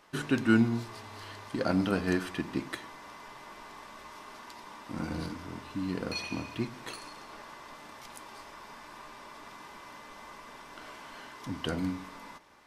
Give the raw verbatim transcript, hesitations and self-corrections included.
Hälfte dünn, die andere Hälfte dick. Also hier erstmal dick. Und dann